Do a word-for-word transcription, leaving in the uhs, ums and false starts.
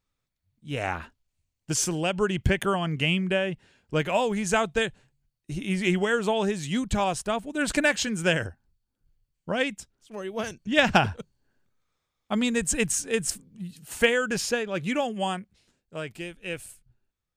Yeah. The celebrity picker on game day. Like, oh, he's out there. He, he wears all his Utah stuff. Well, there's connections there. Right? That's where he went. Yeah. I mean, it's it's it's fair to say, like, you don't want, like, if, if